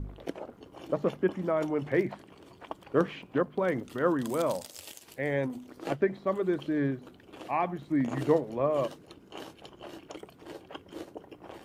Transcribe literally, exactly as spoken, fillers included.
That's a fifty-nine win pace. They're they're playing very well, and I think some of this is obviously you don't love